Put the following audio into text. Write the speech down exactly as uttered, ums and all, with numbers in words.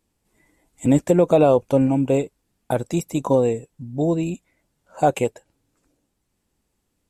En este local adoptó el nombre artístico de Buddy Hackett.